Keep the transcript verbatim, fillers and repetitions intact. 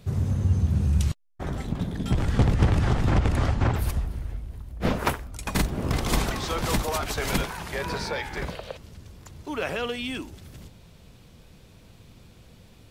Circle collapse imminent. Get to safety. Who the hell are you?